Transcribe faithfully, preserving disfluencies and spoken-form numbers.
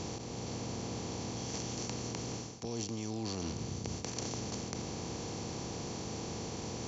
поздний ужин